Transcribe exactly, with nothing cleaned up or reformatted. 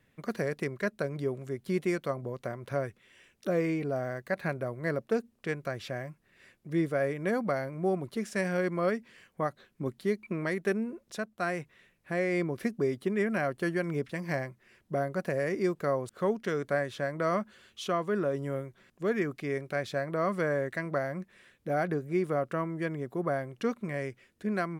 có thể tìm cách tận dụng việc chi tiêu toàn bộ tạm thời. Đây là cách hành động ngay lập tức trên tài sản. Vì vậy, nếu bạn mua một chiếc xe hơi mới hoặc một chiếc máy tính xách tay hay một thiết bị chính yếu nào cho doanh nghiệp chẳng hạn, bạn có thể yêu cầu khấu trừ tài sản đó so với lợi nhuận với điều kiện tài sản đó về căn bản đã được ghi vào trong doanh nghiệp của bạn trước ngày thứ năm